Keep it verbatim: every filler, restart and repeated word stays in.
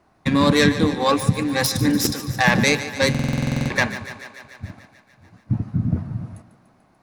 Memorial to Wolfe in Westminster Abbey by Brighton.